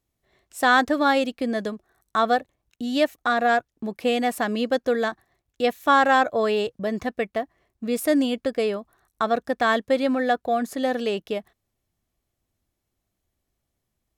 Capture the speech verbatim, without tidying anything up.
സാധുവായിരിക്കുന്നതും അവർ EFRR മുഖേന സമീപത്തുള്ള എഫ്ആർആർഒയെ ബന്ധപ്പെട്ട് വിസ നീട്ടുകയോ അവർക്ക് താൽപ്പര്യമുള്ള കോൺസുലറിലേക്ക്